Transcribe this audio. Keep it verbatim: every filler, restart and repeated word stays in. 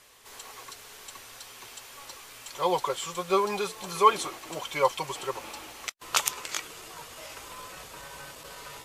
Алло, Катя, что-то не дозвониться? Ух ты, автобус прямо.